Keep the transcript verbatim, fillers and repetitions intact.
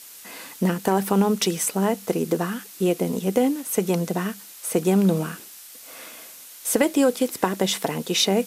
na telefónnom čísle tri dva jeden jeden sedem dva sedem nula. Svätý otec pápež František